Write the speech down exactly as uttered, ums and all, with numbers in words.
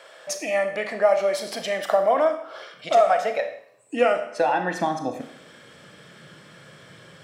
And big congratulations to James Carmona. He took uh, my ticket. Yeah. So I'm responsible for